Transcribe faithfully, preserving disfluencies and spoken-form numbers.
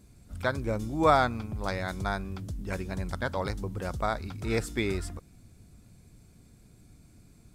kan gangguan layanan jaringan internet oleh beberapa I S P.